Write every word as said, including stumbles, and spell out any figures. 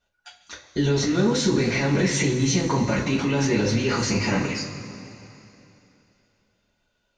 Los nuevos subenjambres se inician con partículas de los viejos enjambres.